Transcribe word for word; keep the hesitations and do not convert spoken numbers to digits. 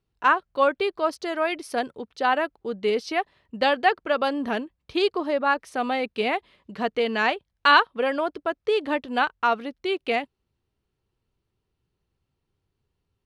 आ कोर्टिकोस्टेरॉइड सन उपचारक उद्देश्य दर्दक प्रबन्धन, ठीक होयबाक समयकेँ घतेनाय आ व्रणोत्पत्ति घटना आवृत्तिकेँ।